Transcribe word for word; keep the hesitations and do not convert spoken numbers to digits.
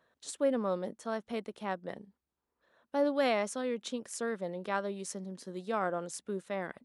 Just wait a moment till I've paid the cabman. By the way, I saw your chink servant and gather you sent him to the yard on a spoof errand.